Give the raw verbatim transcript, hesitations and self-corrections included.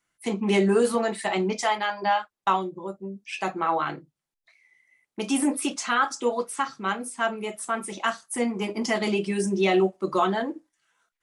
finden wir Lösungen für ein Miteinander, bauen Brücken statt Mauern. Mit diesem Zitat Doro Zachmanns haben wir zwanzig achtzehn den interreligiösen Dialog begonnen